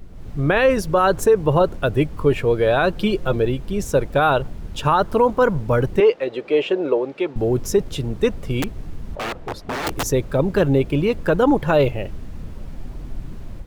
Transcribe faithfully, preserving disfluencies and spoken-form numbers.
मैं इस बात से बहुत अधिक खुश हो गया कि अमेरिकी सरकार छात्रों पर बढ़ते एजुकेशन लोन के बोझ से चिंतित थी और उसने इसे कम करने के लिए कदम उठाए हैं।